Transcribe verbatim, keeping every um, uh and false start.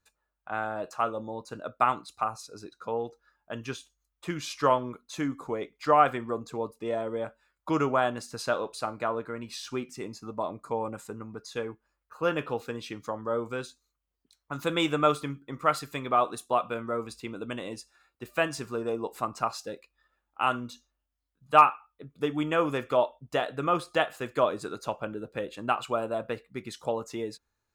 uh, Tyler Morton, a bounce pass as it's called, and just too strong, too quick, driving run towards the area, good awareness to set up Sam Gallagher, and he sweeps it into the bottom corner for number two. Clinical finishing from Rovers. And for me, the most im- impressive thing about this Blackburn Rovers team at the minute is defensively they look fantastic. And that they, we know they've got depth. The most depth they've got is at the top end of the pitch, and that's where their big, biggest quality is.